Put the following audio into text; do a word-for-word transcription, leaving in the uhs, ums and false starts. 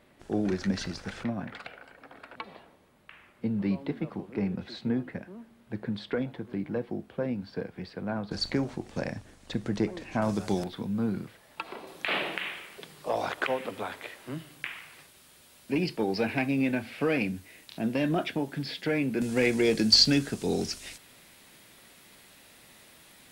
always misses the fly. In the difficult game of snooker, the constraint of the level playing surface allows a skillful player to predict how the balls will move. Oh, I caught the black. Hmm? These balls are hanging in a frame, and they're much more constrained than Ray Reardon's snooker balls.